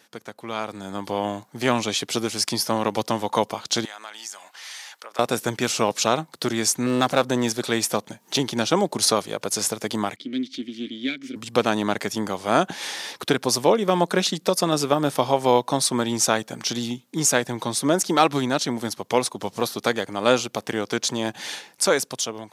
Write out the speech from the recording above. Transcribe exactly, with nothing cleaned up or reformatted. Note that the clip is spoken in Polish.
spektakularny, no bo wiąże się przede wszystkim z tą robotą w okopach, czyli analizą. Prawda? To jest ten pierwszy obszar, który jest naprawdę niezwykle istotny. Dzięki naszemu kursowi A P C Strategii Marki będziecie wiedzieli, jak zrobić badanie marketingowe, które pozwoli Wam określić to, co nazywamy fachowo consumer insightem, czyli insightem konsumenckim, albo inaczej mówiąc po polsku, po prostu tak jak należy, patriotycznie, co jest potrzebą